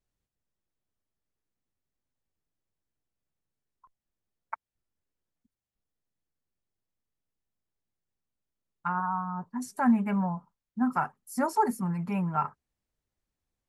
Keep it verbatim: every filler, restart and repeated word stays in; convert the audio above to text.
ああ、確かにでも、なんか強そうですもんね、弦が。